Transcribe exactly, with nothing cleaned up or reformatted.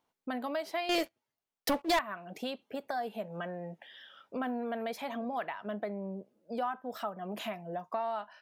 มันก็ไม่ใช่ทุกอย่างที่พี่เตยเห็นมันมันมันไม่ใช่ทั้งหมดอ่ะมันเป็นยอดภูเขาน้ำแข็งแล้วก็